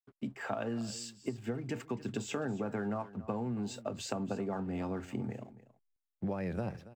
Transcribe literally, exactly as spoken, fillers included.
because it's very difficult to discern whether or not the bones of somebody are male or female. Why is that?